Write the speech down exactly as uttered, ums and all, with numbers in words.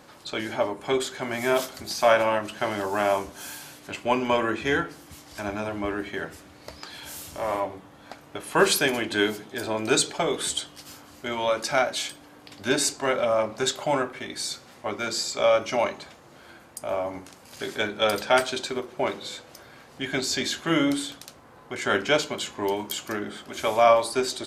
So you have a post coming up and side arms coming around. There's one motor here and another motor here. Um, the first thing we do is on this post we will attach this uh, this corner piece or this uh, joint. Um, it, it attaches to the points. You can see screws, which are adjustment screw, screws, which allows this to